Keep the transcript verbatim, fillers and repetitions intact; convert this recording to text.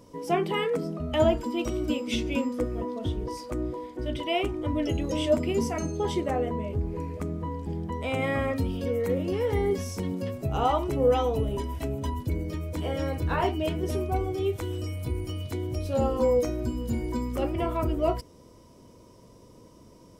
Sometimes I like to take it to the extremes with my plushies. So today I'm going to do a showcase on a plushie that I made. And here he is, Umbrella Leaf. And I made this Umbrella Leaf, so let me know how he looks.